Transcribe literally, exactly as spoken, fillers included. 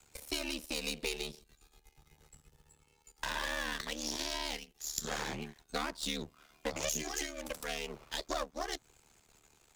Philly, Philly, Billy. Ah, my head. Got you. Hit you two in the brain. Well, what a